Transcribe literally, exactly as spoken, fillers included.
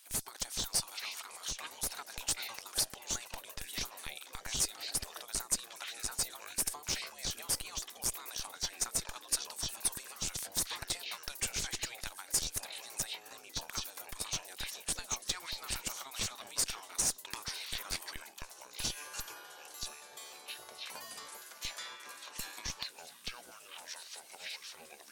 Wsparcia finansowego w ramach planu strategicznego dla wspólnej polityki rolnej. Agencja Restrukturyzacji i Modernizacji Rolnictwa przyjmuje wnioski od uznanych organizacji producentów owoców i warzyw. Wsparcie dotyczy sześciu interwencji, w tym między innymi poprawy wyposażenia technicznego, działań na rzecz ochrony środowiska oraz badania rozwoju. Działań na rzecz ochrony środowiska.